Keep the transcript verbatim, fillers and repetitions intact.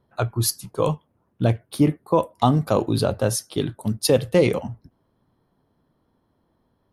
akustiko, la kirko ankaŭ uzatas kiel koncertejo.